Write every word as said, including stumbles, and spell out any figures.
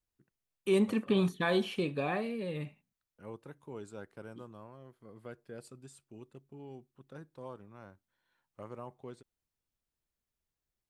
Entre pensar e chegar é. É outra coisa, é, querendo ou não, é, vai ter essa disputa por, por território, né? Vai virar uma coisa.